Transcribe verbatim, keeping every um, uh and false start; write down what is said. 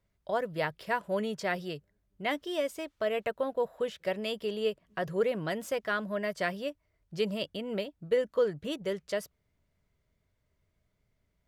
और व्याख्या होनी चाहिए, न कि ऐसे पर्यटकों को खुश करने के लिए अधूरे मन से काम होना चाहिए जिन्हें इनमें बिल्कुल भी दिलचस्पी